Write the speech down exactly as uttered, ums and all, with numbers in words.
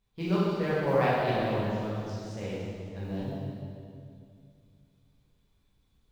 He looked therefore at him, and was about to say, "And then?"